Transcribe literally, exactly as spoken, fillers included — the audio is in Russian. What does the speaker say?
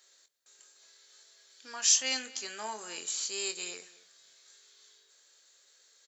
машинки новые серии